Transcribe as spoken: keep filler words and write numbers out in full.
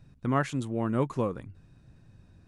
The Martians wore no clothing.